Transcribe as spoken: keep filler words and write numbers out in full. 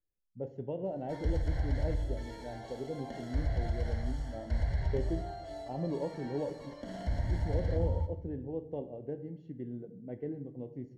بس بره انا عايز اقول لك اسم الألف يعني يعني تقريبا الصينيين او اليابانيين ما- مش فاكر، عملوا قطر اللي هو اسمه اسمه قطر اه قطر اللي هو الطلقه ده بيمشي بالمجال المغناطيسي.